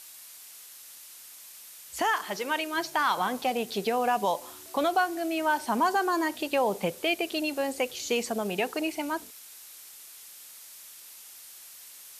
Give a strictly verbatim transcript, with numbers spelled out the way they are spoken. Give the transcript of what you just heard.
さあ始まりましたワンキャリ企業ラボ。この番組はさまざまな企業を徹底的に分析し、その魅力に迫って